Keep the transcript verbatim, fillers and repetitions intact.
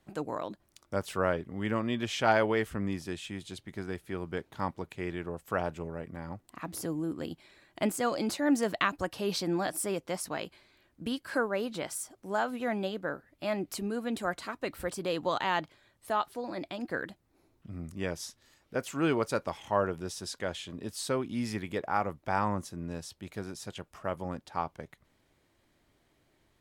the world. That's right. We don't need to shy away from these issues just because they feel a bit complicated or fragile right now. Absolutely. And so in terms of application, let's say it this way. Be courageous, love your neighbor, and to move into our topic for today, we'll add thoughtful and anchored. Mm, yes, that's really what's at the heart of this discussion. It's so easy to get out of balance in this because it's such a prevalent topic.